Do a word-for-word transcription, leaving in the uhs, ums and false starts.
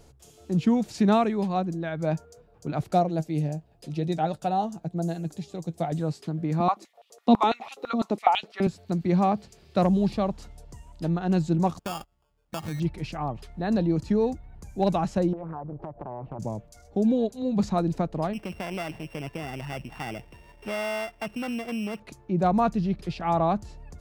نشوف سيناريو هذه اللعبة والأفكار اللي فيها. الجديد على القناة أتمنى أنك تشترك وتفعل جرس التنبيهات. طبعا حتى لو أنت فعلت جرس التنبيهات ترى مو شرط لما أنزل مقطع راح يجيك إشعار، لأن اليوتيوب وضعه سيء هذه الفترة يا شباب. هو مو مو بس هذه الفترة، يمكن صار له الحين سنتين على هذه الحالة. فأتمنى أنك إذا ما تجيك إشعارات